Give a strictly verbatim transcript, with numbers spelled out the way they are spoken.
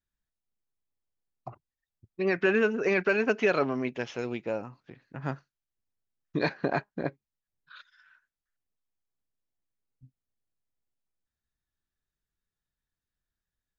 En el planeta, en el planeta Tierra, mamita, está ubicado. Sí. Ajá.